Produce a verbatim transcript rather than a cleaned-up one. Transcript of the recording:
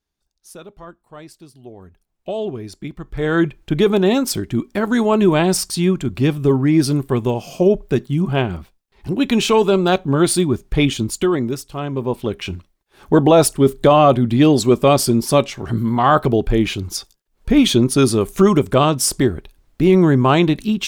Set apart Christ as Lord. Always be prepared to give an answer to everyone who asks you to give the reason for the hope that you have. And we can show them that mercy with patience during this time of affliction. We're blessed with God who deals with us in such remarkable patience. Patience is a fruit of God's Spirit, being reminded each